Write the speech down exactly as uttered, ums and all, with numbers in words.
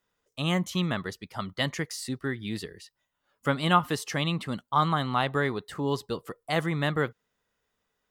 and team members become Dentrix super users. From in-office training to an online library with tools built for every member of